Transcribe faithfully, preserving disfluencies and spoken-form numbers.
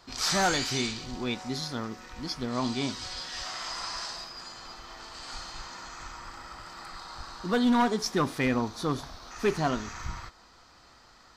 Fatality. Wait, this is the this is the wrong game. But you know what? It's still fatal. So fatality.